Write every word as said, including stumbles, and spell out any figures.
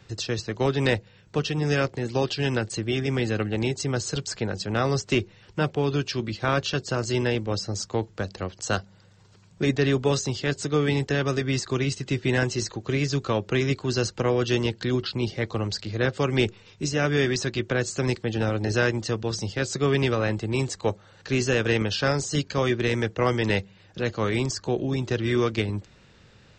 devedeset šeste. godine počinili ratne zločine nad civilima i zarobljenicima srpske nacionalnosti na području Bihaća, Cazina i Bosanskog Petrovca. Lideri u Bosni i Hercegovini trebali bi iskoristiti financijsku krizu kao priliku za sprovođenje ključnih ekonomskih reformi, izjavio je visoki predstavnik međunarodne zajednice u Bosni i Hercegovini Valentin Incko. Kriza je vrijeme šansi kao i vrijeme promjene, rekao je Incko u intervjuu agenciji.